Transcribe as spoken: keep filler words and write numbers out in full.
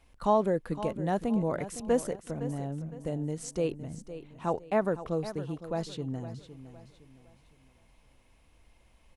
Calder could get nothing more explicit from them than this statement, however closely he questioned them.